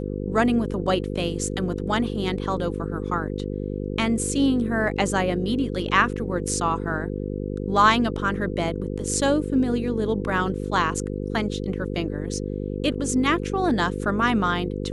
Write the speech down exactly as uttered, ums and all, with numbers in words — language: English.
running with a white face and with one hand held over her heart, and seeing her, as I immediately afterwards saw her, lying upon her bed with the so familiar little brown flask clenched in her fingers, it was natural enough for my mind to